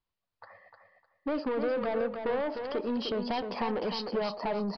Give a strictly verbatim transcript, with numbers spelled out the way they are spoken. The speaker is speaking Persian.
یک مدیر گالوپ گفت که این شرکت کم اشتیاق ترین